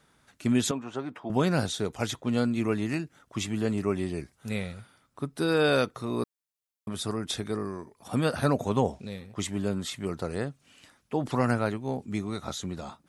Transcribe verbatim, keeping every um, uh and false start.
김일성 주석이 두 번이나 했어요. 팔십구 년 일월 일일, 구십일 년 일월 일일. 네. 그때 그 서를 체결을 하면 해놓고도 네. 구십일 년 십이월 달에 또 불안해가지고 미국에 갔습니다.